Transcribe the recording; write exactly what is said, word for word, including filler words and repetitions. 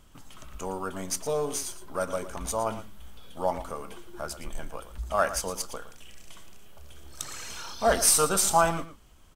Door remains closed, red light comes on, wrong code has been input. Alright, so let's clear. Alright, so this time